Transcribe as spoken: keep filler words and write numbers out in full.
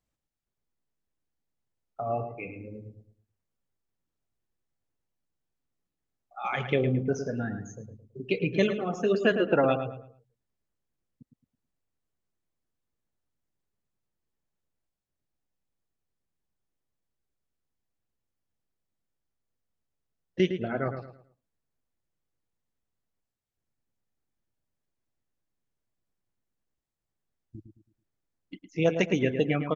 Ok. Ay, qué bonito suena eso. ¿Y qué, y qué es lo que más te gusta de tu trabajo? Sí, claro. Fíjate que yo tenía un